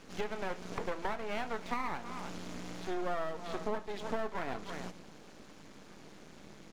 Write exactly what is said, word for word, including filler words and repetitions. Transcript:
given their, their money and their time to uh, support these programs.